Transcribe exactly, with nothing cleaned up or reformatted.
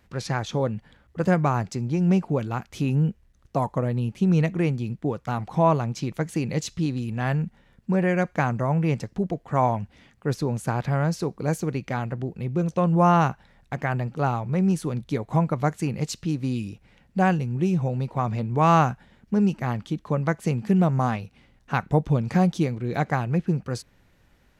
ประชาชนรัฐบาลจึงยิ่งไม่ควรละทิ้งต่อกรณีที่มีนักเรียนหญิงปวดตามข้อหลังฉีดวัคซีน เอช พี วี นั้นเมื่อได้รับการร้องเรียนจากผู้ปกครองกระทรวงสาธารณสุขและสวัสดิการระบุในเบื้องต้นว่าอาการดังกล่าวไม่มีส่วนเกี่ยวข้องกับวัคซีน เอช พี วี ด้านหลิงลี่หงมีความเห็นว่าเมื่อมีการคิดค้นวัคซีนขึ้นมาใหม่หากพบผลข้างเคียงหรืออาการไม่พึงประสงค์